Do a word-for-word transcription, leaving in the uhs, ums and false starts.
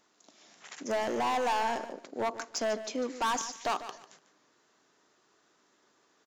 The Lala walked to bus stop.